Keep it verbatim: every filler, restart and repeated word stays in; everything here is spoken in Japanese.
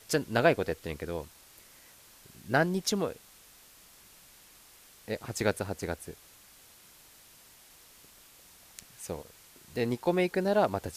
ちゃ長いことやってるんやけど、何日も、えはちがつはちがつそうでにこめ行くならまた違